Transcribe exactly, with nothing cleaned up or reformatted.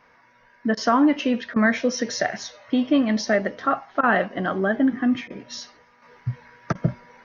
The song achieved commercial success, peaking inside the top five in eleven countries.